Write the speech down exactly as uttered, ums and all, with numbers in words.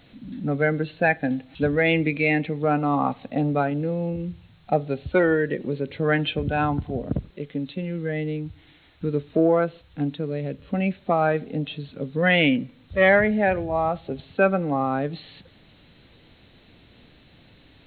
November second, the rain began to run off, and by noon of the third, it was a torrential downpour. It continued raining through the fourth until they had twenty-five inches of rain. Barry had a loss of seven lives.